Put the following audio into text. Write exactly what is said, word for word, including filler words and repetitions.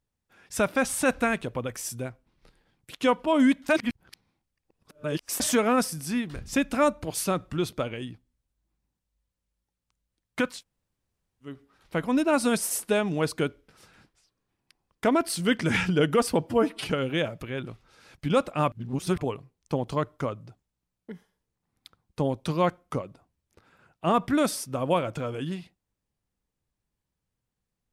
Ça fait sept ans qu'il n'y a pas d'accident. Puis qu'il n'y a pas eu de... L'assurance, il dit, ben, c'est trente pour cent de plus pareil. Que tu veux. Fait qu'on est dans un système où est-ce que... Comment tu veux que le, le gars soit pas écœuré après, là? Puis là, en plus, pas, là, ton truck code. Ton truck code. En plus d'avoir à travailler,